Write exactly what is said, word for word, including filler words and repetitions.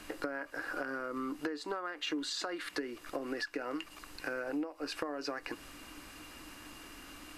that um, there's no actual safety on this gun, uh, not as far as I can